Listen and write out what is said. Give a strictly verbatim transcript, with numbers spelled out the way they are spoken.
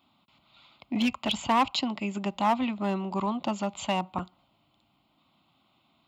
виктор савченко изготавливаем грунтозацепа